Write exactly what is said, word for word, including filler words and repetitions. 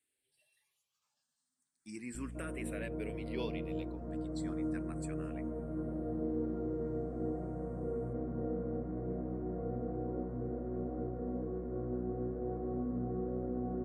I risultati sarebbero migliori nelle competizioni internazionali.